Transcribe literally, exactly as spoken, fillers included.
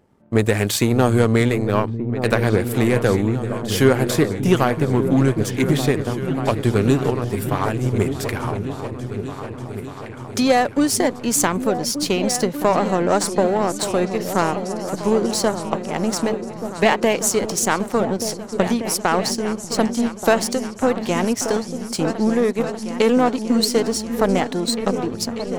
Men da han senere hører meldingen om, at der kan være flere derude, søger han selv direkte mod ulykkens epicenter og dykker ned under det farlige menneskehav. De er udsat i samfundets tjeneste for at holde os borgere trygge fra forbrydelser og gerningsmænd. Hver dag ser de samfundets og livets bagside som de første på et gerningssted til en ulykke, eller når de udsættes for nærdødsoplevelser.